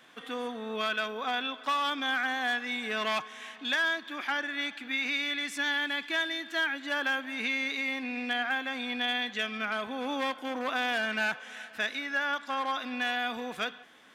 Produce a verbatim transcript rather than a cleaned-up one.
ولو ألقى معاذيره لا تحرك به لسانك لتعجل به إن علينا جمعه وقرآنه فإذا قرأناه فاتبع